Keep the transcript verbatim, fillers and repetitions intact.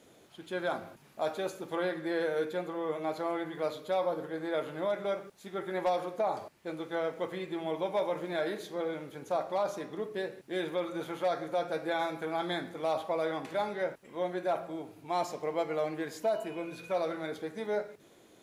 Sucevean. Acest proiect de Centrul Național Olimpic la Suceava, de pregătire a juniorilor, sigur că ne va ajuta, pentru că copiii din Moldova vor veni aici, vor înființa clase, grupe, ei vor desfășura activitatea de antrenament la școala Ion Creangă, vom vedea cu masă, probabil la universitate, vom discuta la vremea respectivă.